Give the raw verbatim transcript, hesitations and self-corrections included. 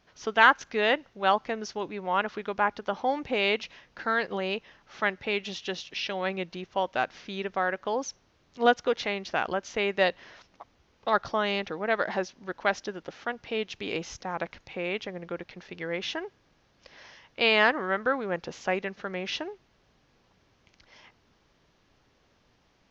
So that's good. Welcome is what we want. If we go back to the home page, currently front page is just showing a default that feed of articles. Let's go change that. Let's say that our client or whatever has requested that the front page be a static page. I'm going to go to configuration. And remember, we went to site information.